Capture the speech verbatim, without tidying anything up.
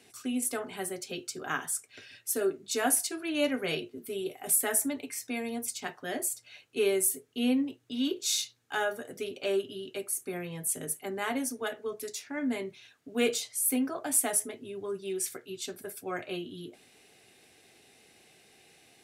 please don't hesitate to ask. So just to reiterate, the assessment experience checklist is in each of the A E experiences, and that is what will determine which single assessment you will use for each of the four A E